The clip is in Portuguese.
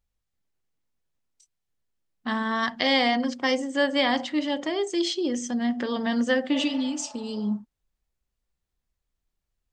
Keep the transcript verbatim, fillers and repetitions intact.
Ah, é, nos países asiáticos já até existe isso, né? Pelo menos é o que o Juninho.